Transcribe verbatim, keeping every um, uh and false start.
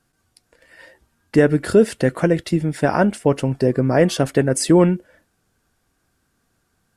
Der Begriff der kollektiven Verantwortung der Gemeinschaft der Nationen